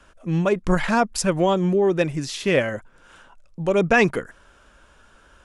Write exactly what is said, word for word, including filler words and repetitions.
might perhaps have won more than his share, but a banker